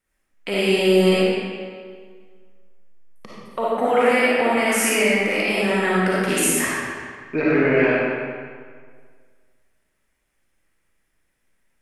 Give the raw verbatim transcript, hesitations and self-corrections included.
Eh, Ocurre un accidente en una autopista. La primera.